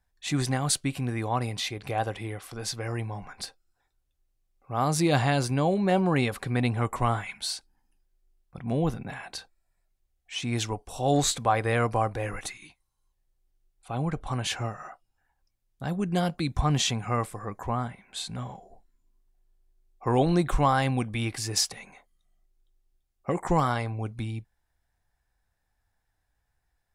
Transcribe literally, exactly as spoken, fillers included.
She was now speaking to the audience she had gathered here for this very moment. Razia has no memory of committing her crimes, but more than that, she is repulsed by their barbarity. If I were to punish her, I would not be punishing her for her crimes, no. Her only crime would be existing. Her crime would be